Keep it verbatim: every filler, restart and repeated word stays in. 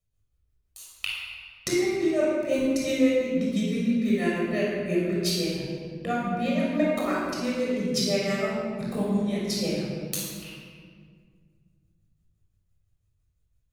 Bino piny tye idigiri pyera adek wie abicel dok byek me kot tye ijero ikomo me acel.